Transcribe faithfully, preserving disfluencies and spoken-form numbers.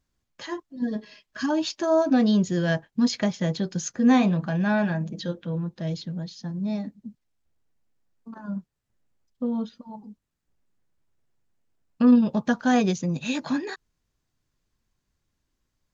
多分、買う人の人数はもしかしたらちょっと少ないのかななんてちょっと思ったりしましたね。うん、そうそう。うん、お高いですね。え、こんな